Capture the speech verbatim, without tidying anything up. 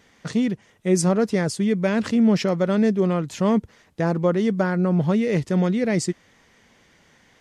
اخیر اظهاراتی از سوی برخی مشاوران دونالد ترامپ درباره برنامه‌های احتمالی رئیس